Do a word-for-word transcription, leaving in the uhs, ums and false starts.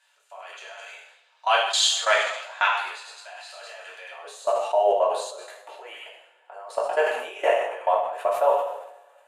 by journey. I was straight up the happiest and best I'd ever been. I was so whole, I was so complete, and I was like, I don't need anyone in my life. I felt